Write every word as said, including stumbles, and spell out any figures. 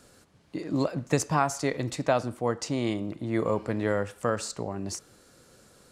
This past year, in two thousand fourteen, you opened your first store in this.